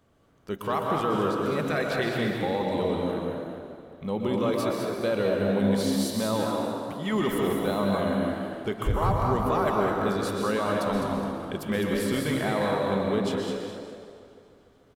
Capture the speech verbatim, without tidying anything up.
The crop preserver's anti-chafing ball deodorant. Nobody likes it better than when you smell beautiful down there. The Crop Reviver is a spray-on toner. It's made with soothing aloe in which